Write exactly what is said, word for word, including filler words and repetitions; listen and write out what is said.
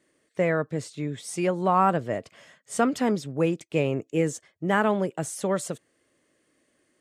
therapist, you see a lot of it. Sometimes weight gain is not only a source of